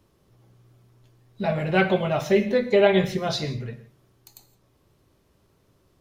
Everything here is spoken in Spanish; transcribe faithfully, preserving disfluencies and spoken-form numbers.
La verdad como el aceite quedan encima siempre.